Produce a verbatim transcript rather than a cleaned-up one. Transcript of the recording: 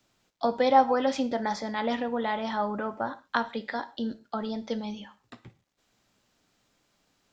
Opera vuelos internacionales regulares a Europa, África y Oriente Medio.